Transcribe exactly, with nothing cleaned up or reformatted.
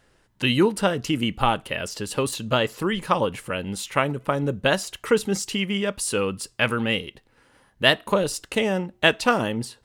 The Yuletide T V podcast is hosted by three college friends trying to find the best Christmas T V episodes ever made. That quest can, at times,